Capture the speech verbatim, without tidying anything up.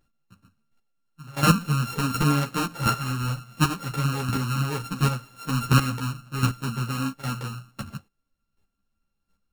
born in Cincinnati, Ohio. He attended the University of Cincinnati, where he began acting.